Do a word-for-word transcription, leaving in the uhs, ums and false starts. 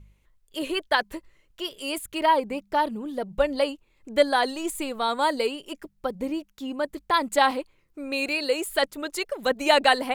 ਇਹ ਤੱਥ ਕੀ ਇਸ ਕਿਰਾਏ ਦੇ ਘਰ ਨੂੰ ਲੱਭਣ ਲਈ ਦਲਾਲੀ ਸੇਵਾਵਾਂ ਲਈ ਇੱਕ ਪੱਧਰੀ ਕੀਮਤ ਢਾਂਚਾ ਹੈ, ਮੇਰੇ ਲਈ ਸੱਚਮੁੱਚ ਇੱਕ ਵਧੀਆ ਗੱਲ ਹੈ।